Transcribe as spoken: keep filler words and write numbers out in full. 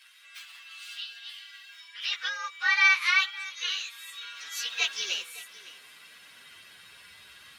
Prepare-vous para Aquiles. Chica Aquiles.